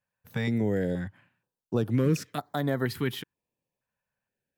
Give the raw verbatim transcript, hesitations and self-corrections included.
thing where, like most, I, I never switched.